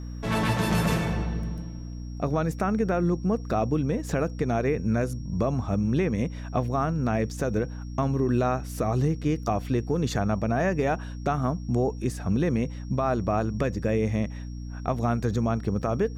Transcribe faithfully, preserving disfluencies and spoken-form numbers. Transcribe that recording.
अफगानिस्तान के दारुल हुकूमत काबुल में सड़क किनारे नस्ब बम हमले में अफगान नायब सदर अमरुल्लाह सालेह के काफिले को निशाना बनाया गया, ताहम वो इस हमले में बाल बाल बच गए हैं। अफगान तर्जुमान के मुताबिक